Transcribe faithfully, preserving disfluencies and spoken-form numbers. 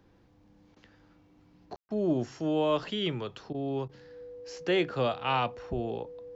Coup for him to stake up